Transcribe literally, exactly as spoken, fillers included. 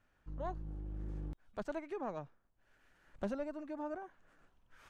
रोक, पैसा लेके क्यों भागा? पैसा लेके तुम क्यों भाग रहा?